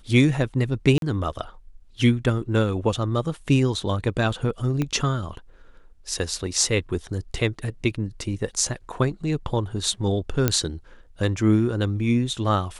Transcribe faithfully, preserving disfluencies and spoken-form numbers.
You have never been a mother. You don't know what a mother feels like about her only child, Cecily said with an attempt at dignity that sat quaintly upon her small person and drew an amused laugh